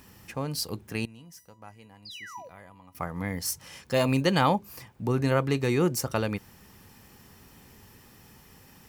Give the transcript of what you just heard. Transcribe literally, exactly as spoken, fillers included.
og trainings kabahin aning C C R ang mga farmers. Kaya ang Mindanao vulnerable gayud sa kalamidad.